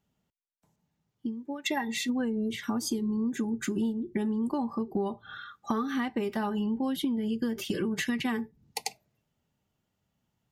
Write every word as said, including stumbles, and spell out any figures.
宁波站是位于朝鲜民主主义人民共和国黄海北道宁波郡的一个铁路车站。